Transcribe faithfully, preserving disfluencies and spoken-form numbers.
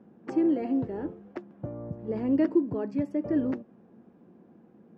লেহেঙ্গা লেহেঙ্গা খুব গর্জিয়াস একটা লুক